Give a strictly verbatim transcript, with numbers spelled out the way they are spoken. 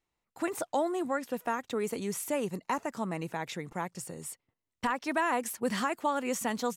Quince only works with factories that use safe and ethical manufacturing practices. Pack your bags with high-quality essentials